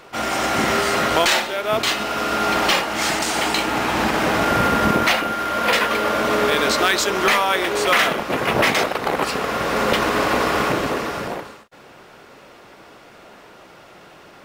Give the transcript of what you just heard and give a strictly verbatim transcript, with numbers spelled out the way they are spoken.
Bubble that up. And it's nice and dry inside.